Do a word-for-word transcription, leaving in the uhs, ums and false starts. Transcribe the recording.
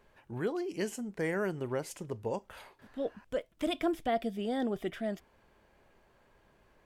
really isn't there in the rest of the book. Well, but then it comes back at the end with the trans...